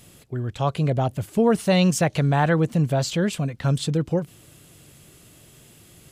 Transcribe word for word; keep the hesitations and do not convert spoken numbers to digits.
We were talking about the four things that can matter with investors when it comes to their portfolio.